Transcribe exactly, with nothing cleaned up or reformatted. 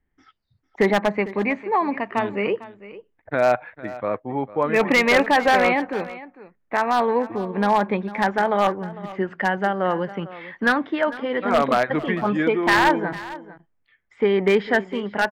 Se eu já passei por isso? Não, nunca casei. Ah, tem que falar pro, pro homem. Meu primeiro casamento. Tá maluco? Não, ó, tem que casar logo. Preciso casar logo, assim. Não que eu queira também, não, mas assim, quando você casa, você deixa assim, pra